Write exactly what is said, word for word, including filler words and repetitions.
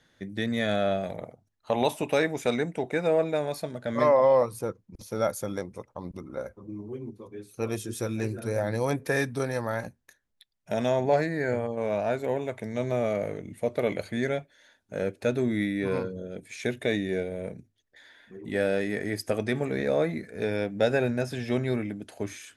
الدنيا خلصته طيب وسلمته كده ولا مثلا ما كملت؟ اه اه س... س- لا سلمته الحمد لله. خلص وسلمته يعني. وانت ايه الدنيا معاك؟ انا والله آه، عايز اقول لك ان انا الفترة الأخيرة آه، ابتدوا ي... مم. آه، في الشركة ي... ي... ي- يستخدموا الاي اي بدل الناس الجونيور اللي بتخش.